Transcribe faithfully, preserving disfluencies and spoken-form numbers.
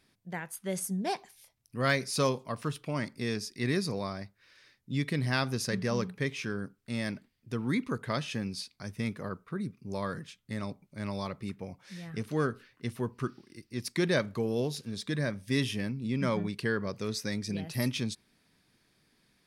that's this myth. Right. So our first point is it is a lie. You can have this idyllic mm-hmm. picture, and the repercussions, I think, are pretty large in a, in a lot of people. Yeah. If we're, if we're, it's good to have goals and it's good to have vision. You know, mm-hmm. we care about those things and yes. intentions.